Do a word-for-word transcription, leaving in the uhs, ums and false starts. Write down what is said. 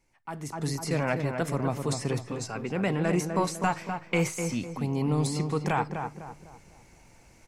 a disposizione una piattaforma fosse responsabile? Bene, la risposta è sì, quindi non si potrà